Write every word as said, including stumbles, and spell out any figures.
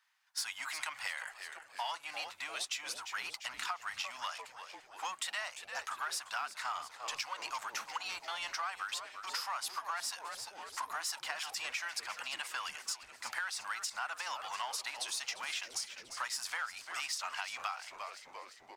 so you can compare. All you need to do is choose the rate and coverage you like. Quote today at Progressive dot com to join the over twenty-eight million drivers who trust Progressive. Progressive Casualty Insurance Company and Affiliates. Comparison rates not available in all states or situations. Prices vary based on how you buy.